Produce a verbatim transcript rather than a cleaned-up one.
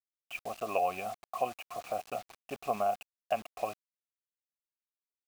She was a lawyer, college professor, diplomat, and politician.